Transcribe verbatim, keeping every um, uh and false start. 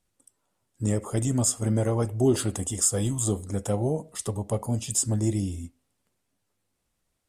Необходимо сформировать больше таких союзов для того, чтобы покончить с малярией.